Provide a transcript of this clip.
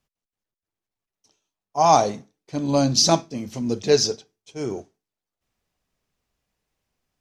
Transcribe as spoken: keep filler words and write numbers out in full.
I can learn something from the desert too.